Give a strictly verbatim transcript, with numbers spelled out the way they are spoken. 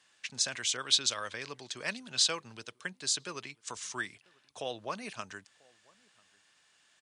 Center services are available to any Minnesotan with a print disability for free. Call one eight hundred